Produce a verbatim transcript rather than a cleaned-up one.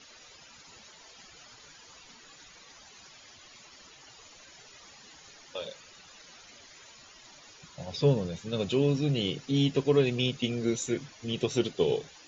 はい。あ、そうなんですね。なんか上手に、いいところでミーティングす、ミートすると、